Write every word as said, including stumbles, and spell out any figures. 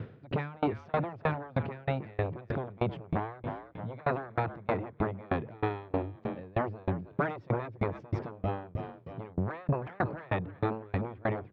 the county, southern Santa Rosa County, and Pensacola Beach and Bar, you guys are about to get hit pretty good. Um, there's a pretty significant system of, you know, red and dark red on my News Radio